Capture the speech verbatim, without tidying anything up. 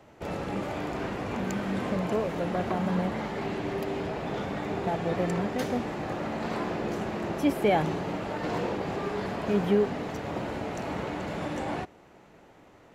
Untuk beberapa menit taburin apa tuh? Cheese ya, keju.